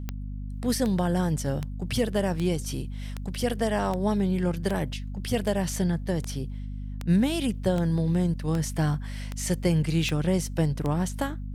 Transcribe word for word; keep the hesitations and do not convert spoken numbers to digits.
pus în balanță cu pierderea vieții, cu pierderea oamenilor dragi, cu pierderea sănătății, merită în momentul ăsta să te îngrijorezi pentru asta?